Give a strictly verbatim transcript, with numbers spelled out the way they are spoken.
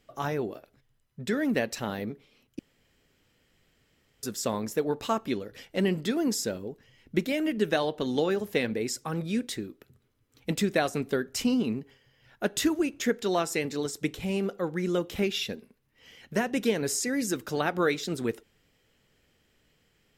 Iowa. During that time, of songs that were popular, and in doing so, began to develop a loyal fan base on YouTube. In two thousand thirteen, a two-week trip to Los Angeles became a relocation. That began a series of collaborations with